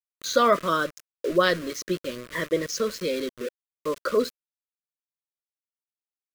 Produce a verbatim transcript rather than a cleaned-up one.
Sauropods, widely speaking, have been associated with both coastal